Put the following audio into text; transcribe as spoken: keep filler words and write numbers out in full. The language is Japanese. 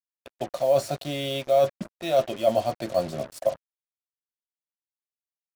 川崎があって、あとヤマハって感じなんですか？